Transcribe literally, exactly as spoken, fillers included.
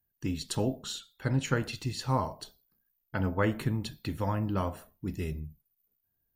These talks penetrated his heart and awakened divine love within.